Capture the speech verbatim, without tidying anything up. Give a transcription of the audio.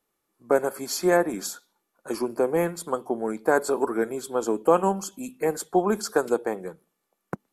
Beneficiaris: ajuntaments, mancomunitats, organismes autònoms i ens públics que en depenguen.